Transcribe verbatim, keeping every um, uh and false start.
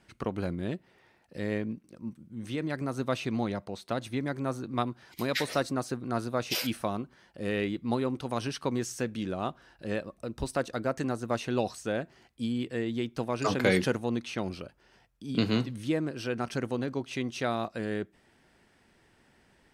problemy. Wiem, jak nazywa się moja postać. Wiem, jak nazy- mam. Moja postać nazywa się Ifan. Moją towarzyszką jest Sebila. Postać Agaty nazywa się Lochse i jej towarzyszem okay. jest Czerwony Książę. I mhm. wiem, że na Czerwonego Księcia